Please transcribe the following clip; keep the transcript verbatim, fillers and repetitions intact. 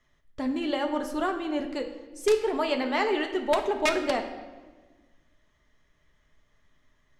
தண்ணியில ஒரு சுறா மீன் இருக்கு, சீக்கிரமா என்ன மேல இழுத்து போட்ல போடுங்க.